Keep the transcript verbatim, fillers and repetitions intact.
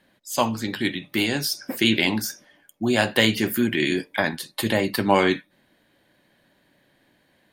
Songs included Beers, Feelings, We Are Deja Voodoo and Today Tomorrow.